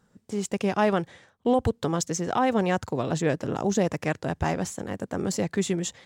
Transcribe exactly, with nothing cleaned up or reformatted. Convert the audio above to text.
Siis tekee aivan loputtomasti, siis aivan jatkuvalla syötöllä useita kertoja päivässä näitä tämmöisiä kysymys-